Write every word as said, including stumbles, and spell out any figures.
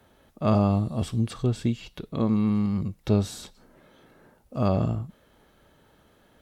äh, aus unserer Sicht, ähm, dass äh,